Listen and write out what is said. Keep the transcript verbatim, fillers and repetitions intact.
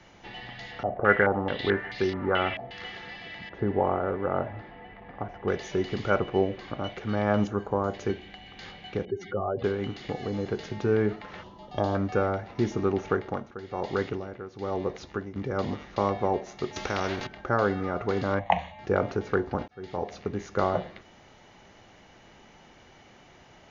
uh, programming it with the uh, two wire uh, I squared C compatible uh, commands required to get this guy doing what we need it to do. And uh, here's a little three point three volt regulator as well that's bringing down the five volts that's powering, powering the Arduino down to three point three volts for this guy.